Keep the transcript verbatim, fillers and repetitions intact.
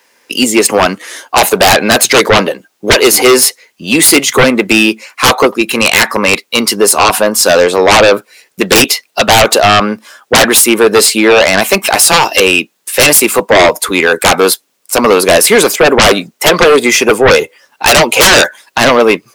the easiest one off the bat, and that's Drake London. What is his usage going to be? How quickly can he acclimate into this offense? Uh, there's a lot of debate about um, wide receiver this year, and I think I saw a fantasy football tweeter. God, those some of those guys. Here's a thread why you, ten players you should avoid. I don't care. I don't really